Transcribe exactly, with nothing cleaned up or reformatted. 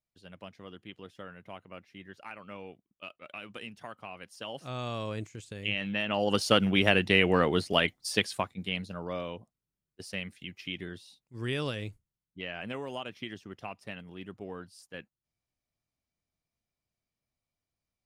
and a bunch of other people are starting to talk about cheaters. I don't know, uh, but in Tarkov itself. Oh, interesting. And then all of a sudden we had a day where it was like six fucking games in a row, the same few cheaters. Really? Yeah, and there were a lot of cheaters who were top ten in the leaderboards that